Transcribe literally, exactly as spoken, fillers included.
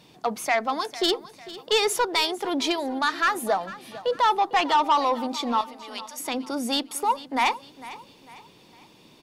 Observam aqui, isso dentro de uma razão. Então, eu vou pegar o valor vinte e nove mil e oitocentos y, né?